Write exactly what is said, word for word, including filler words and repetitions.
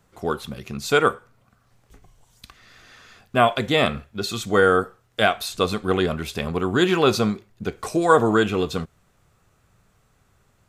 courts may consider. Now, again, this is where Epps doesn't really understand what originalism, the core of originalism,